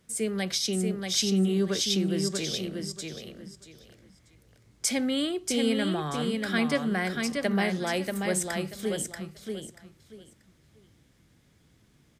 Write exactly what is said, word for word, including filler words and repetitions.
seemed like she seemed like she knew what she was doing. She was doing. To me, being a mom kind of meant that my life was complete.